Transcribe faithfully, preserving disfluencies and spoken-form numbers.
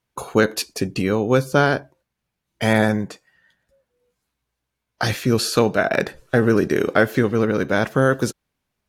equipped to deal with that. And I feel so bad. I really do. I feel really, really bad for her because